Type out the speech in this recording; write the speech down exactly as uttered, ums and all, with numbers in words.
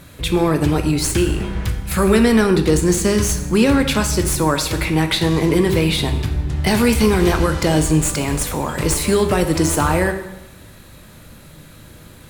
Much more than what you see. For women-owned businesses, we are a trusted source for connection and innovation. Everything our network does and stands for is fueled by the desire